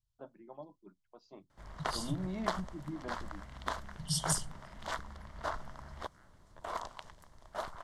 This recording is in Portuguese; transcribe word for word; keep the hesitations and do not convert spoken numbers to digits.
essa briga é uma loucura. Tipo assim, eu me mijo de rir dentro disso.